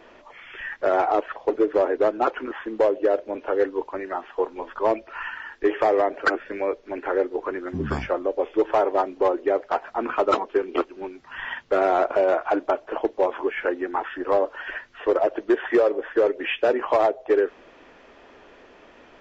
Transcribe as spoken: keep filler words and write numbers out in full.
از خود زاهدان نتونستیم بالگرد منتقل بکنیم، از هرمزگان یک فروند تونستیم منتقل بکنیم. امروز انشاءالله با دو فروند بالگرد قطعا خدمات امدادمون و البته خب بازگشایی مسیرها سرعت بسیار بسیار بیشتری خواهد گرفت.